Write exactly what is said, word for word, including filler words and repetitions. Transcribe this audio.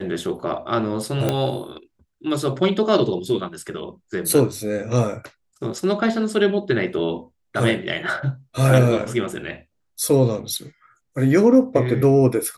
んでしょうか。あの、そはい。の、まあ、そのポイントカードとかもそうなんですけど、全部。そうですね。はい。そのその会社のそれ持ってないとダはい。メみたいな、はいあるのがつはい。きますよね。そうなんですよ。あれ、ヨーロッパってえーどうですか？